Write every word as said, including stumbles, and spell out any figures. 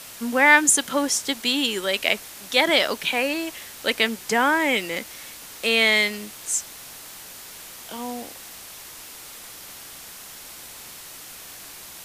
where I'm supposed to be. Like, I get it, okay? Like, I'm done. And, oh...